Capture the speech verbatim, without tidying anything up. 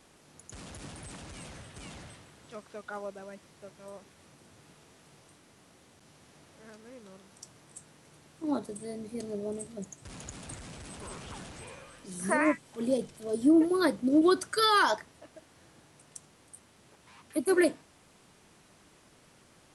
Чё, кого давайте, кто кого. А, ну и норм. Вот, это Инферно два на два. Ёп, блядь, твою мать, ну вот как? Это, блядь.